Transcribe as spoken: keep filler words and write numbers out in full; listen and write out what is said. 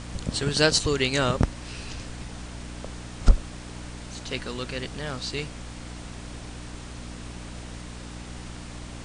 So as that's loading up, let's take a look at it now, see?